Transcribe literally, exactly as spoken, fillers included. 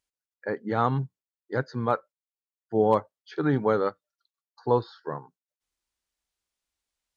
at Yam Yatsmat for chilly weather close from.